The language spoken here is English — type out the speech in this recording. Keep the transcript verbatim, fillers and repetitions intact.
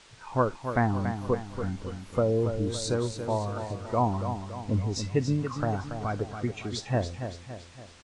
heart-bound footprint of foe who so far had gone in his hidden craft by the creature's head.